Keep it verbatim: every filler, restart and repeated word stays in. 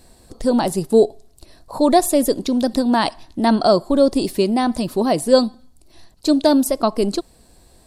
thương mại dịch vụ. Khu đất xây dựng trung tâm thương mại nằm ở khu đô thị phía nam thành phố Hải Dương. Trung tâm sẽ có kiến trúc